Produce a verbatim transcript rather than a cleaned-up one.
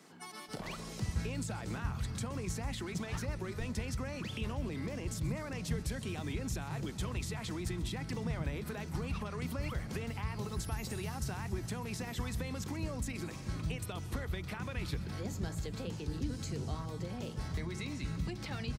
Inside Mouth, Tony's Sasheries makes everything taste great. In only minutes, marinate your turkey on the inside with Tony's Sasheries injectable marinade for that great buttery flavor. Then add a little spice to the outside with Tony's Sasheries famous Creole seasoning. It's the perfect combination. This must have taken you two all day. It was easy. With Tony